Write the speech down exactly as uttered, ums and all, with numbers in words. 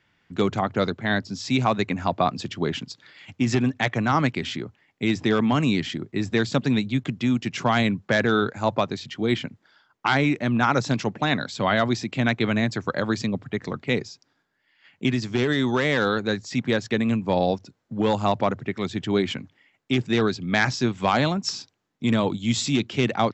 go talk to other parents and see how they can help out in situations. Is it an economic issue? Is there a money issue? Is there something that you could do to try and better help out their situation? I am not a central planner, so I obviously cannot give an answer for every single particular case. It is very rare that C P S getting involved will help out a particular situation. If there is massive violence, you know, you see a kid out